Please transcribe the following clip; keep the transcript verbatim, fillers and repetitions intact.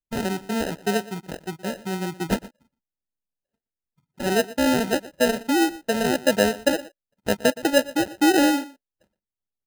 مثلا أسئلة الأداء من البداية. ثلاثة بدأت ثلاثة بدأت